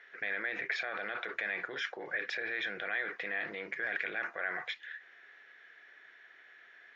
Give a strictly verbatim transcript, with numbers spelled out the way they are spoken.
Meile meeldiks saada natukenegi usku, et see seisund on ajutine ning ühel hetkel läheb paremaks.